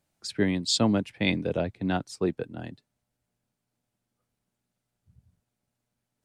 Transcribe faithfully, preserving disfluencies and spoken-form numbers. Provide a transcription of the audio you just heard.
experience so much pain that I cannot sleep at night.